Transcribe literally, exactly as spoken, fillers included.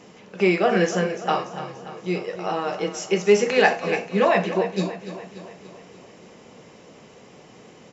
Okay, you gotta listen. Um, you uh, it's it's basically like, okay, you know when people eat,